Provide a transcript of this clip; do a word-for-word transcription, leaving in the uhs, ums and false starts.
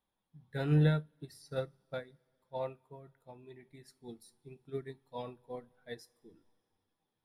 Dunlap is served by Concord Community Schools, including Concord High School.